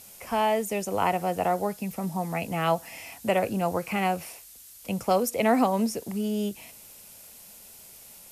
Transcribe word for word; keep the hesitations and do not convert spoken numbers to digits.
because there's a lot of us that are working from home right now that are, you know, we're kind of enclosed in our homes. We